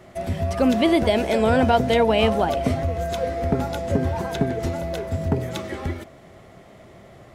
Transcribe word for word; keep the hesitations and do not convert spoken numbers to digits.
to come visit them and learn about their way of life.